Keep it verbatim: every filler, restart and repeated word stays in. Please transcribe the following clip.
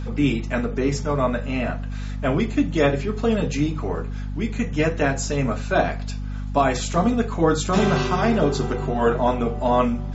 beat and the bass note on the and. And we could get, if you're playing a G chord, we could get that same effect by strumming the chord, strumming the high notes of the chord on the on